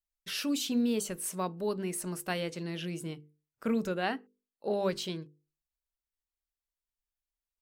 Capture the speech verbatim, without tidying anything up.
Шущий месяц свободной и самостоятельной жизни. Круто, да? Очень.